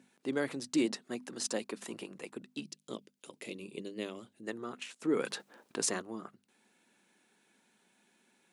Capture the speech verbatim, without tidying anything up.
The Americans did make the mistake of thinking they could eat up El Caney in an hour and then march through it to San Juan.